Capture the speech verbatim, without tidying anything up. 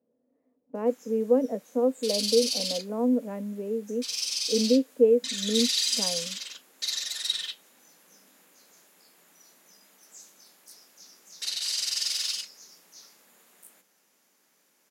But we want a soft landing and a long runway, which in this case means time.